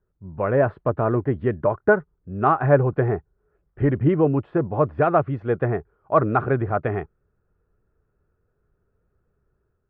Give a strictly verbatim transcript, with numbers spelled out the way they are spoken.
بڑے اسپتالوں کے یہ ڈاکٹر نااہل ہوتے ہیں، پھر بھی وہ مجھ سے بہت زیادہ فیس لیتے ہیں اور نخرے دکھاتے ہیں۔